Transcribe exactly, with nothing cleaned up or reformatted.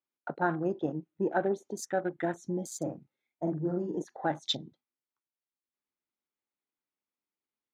Upon waking, the others discover Gus missing, and Willie is questioned.